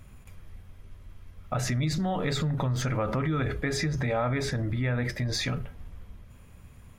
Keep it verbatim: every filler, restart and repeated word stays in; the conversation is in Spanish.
Asimismo es un conservatorio de especies de aves en vía de extinción.